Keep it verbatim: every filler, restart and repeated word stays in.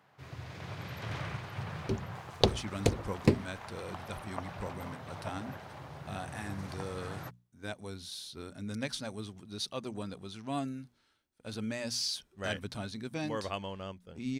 She runs the program at uh, the Daf Yomi program at Matan, uh, and uh, that was. Uh, and the next night was this other one that was run as a mass right. advertising event. More of a Hamonam thing.